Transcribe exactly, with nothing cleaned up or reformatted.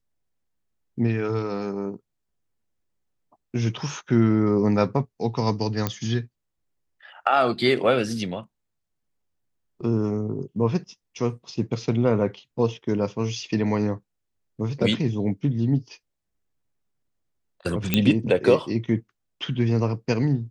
Mais euh, je trouve que on n'a pas encore abordé un sujet. Ah, ok, ouais, vas-y, dis-moi. Euh, bah en fait, tu vois, pour ces personnes-là là, qui pensent que la fin justifie les moyens, en fait, après, Oui, ils auront plus de limites. elles n'ont En plus de fait, limite, et, et, d'accord. et que tout deviendra permis.